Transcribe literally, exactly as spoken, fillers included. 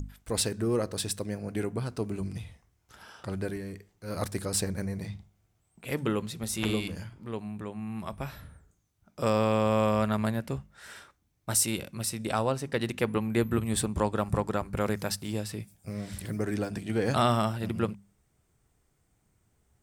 prosedur atau sistem yang mau dirubah atau belum nih? Kalau dari uh, artikel C N N ini? Kayak belum sih, masih belum ya? belum belum apa uh, namanya tuh masih masih di awal sih Kak. Jadi kayak belum dia belum nyusun program-program prioritas dia sih. Hmm, kan baru dilantik juga ya? Uh, hmm. Jadi belum